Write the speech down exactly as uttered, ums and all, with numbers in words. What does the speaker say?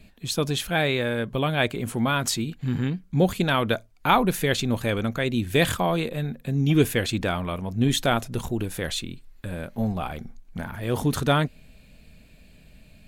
Dus dat is vrij uh, belangrijke informatie. Mm-hmm. Mocht je nou de oude versie nog hebben, dan kan je die weggooien en een nieuwe versie downloaden. Want nu staat de goede versie uh, online. Nou, heel goed gedaan.